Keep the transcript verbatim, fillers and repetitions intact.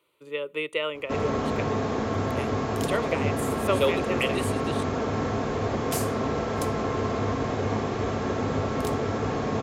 The, the Italian guy, the Irish guy, yeah. the German guy. It's so, so fantastic. And this is the